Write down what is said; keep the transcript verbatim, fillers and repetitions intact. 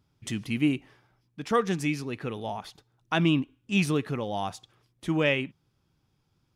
YouTube T V, the Trojans easily could have lost. I mean, easily could have lost to a